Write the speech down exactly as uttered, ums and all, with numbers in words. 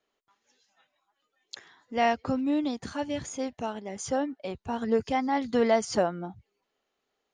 La commune est traversée par la Somme et par le canal de la Somme.